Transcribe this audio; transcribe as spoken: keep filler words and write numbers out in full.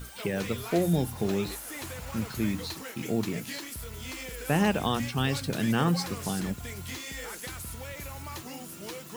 Here, the formal cause includes the audience. Bad art tries to announce the final